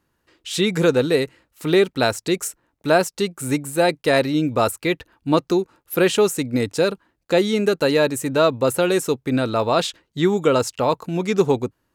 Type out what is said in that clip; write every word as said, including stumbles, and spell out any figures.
ಶೀಘ್ರದಲ್ಲೇ flare plastics, plastic ಜಿಗ್ ಜ್ಯಾಗ್ carrying basket ಮತ್ತು Fresho signature, ಕೈಯಿಂದ ತಯಾರಿಸಿದ ಬಸಳೆ ಸೊಪ್ಪಿನ ಲವಾಷ್ ಇವುಗಳ ಸ್ಟಾಕ್ ಮುಗಿದುಹೋಗುತ್ತದೆ.